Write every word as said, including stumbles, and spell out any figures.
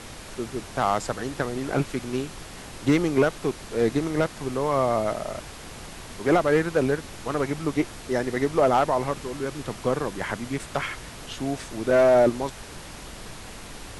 بتاع سبعين تمانين الف جنيه جيمنج لابتوب جيمنج لابتوب اللي هو وبيلعب عليه ريد اليرت، وانا بجيب له جي يعني بجيب له العاب على الهارد، اقول له يا ابني طب جرب يا حبيبي افتح شوف، وده المصدر